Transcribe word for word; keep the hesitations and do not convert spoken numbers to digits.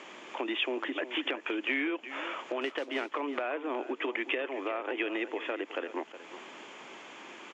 Conditions climatiques un peu dures, on établit un camp de base autour duquel on va rayonner pour faire les prélèvements.